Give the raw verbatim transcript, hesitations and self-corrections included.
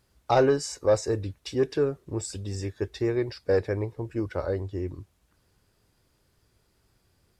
Alles, was er diktierte, musste die Sekretärin später in den Computer eingeben.